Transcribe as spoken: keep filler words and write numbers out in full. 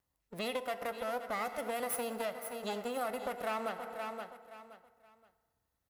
வீடு கட்டுறப்ப பார்த்து வேலை செய்யுங்க, எங்கேயும் அடிபட்டுறாம.